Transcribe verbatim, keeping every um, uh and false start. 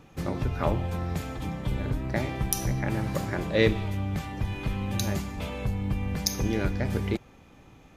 còn xuất khẩu các cái khả năng vận hành êm này, cũng như là các vị trí